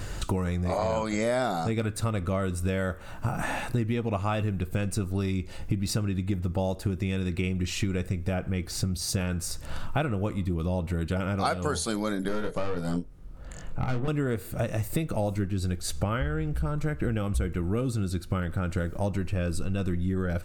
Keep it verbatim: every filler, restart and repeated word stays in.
scoring. They, oh, you know, yeah. They got a ton of guards there. Uh, they'd be able to hide him defensively. He'd be somebody to give the ball to at the end of the game to shoot. I think that makes some sense. I don't know what you do with Aldridge. I, I don't I know. personally wouldn't do it if I were them. I wonder if I, I think Aldridge is an expiring contract, or no, I'm sorry, DeRozan is expiring contract. Aldridge has another year after.